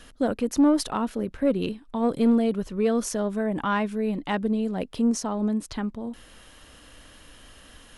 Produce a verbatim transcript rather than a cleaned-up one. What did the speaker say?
Look, it's most awfully pretty, all inlaid with real silver and ivory and ebony like King Solomon's temple.